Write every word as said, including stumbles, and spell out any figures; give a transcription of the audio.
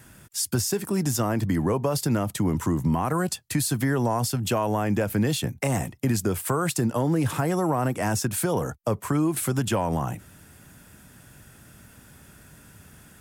Specifically designed to be robust enough to improve moderate to severe loss of jawline definition, and it is the first and only hyaluronic acid filler approved for the jawline.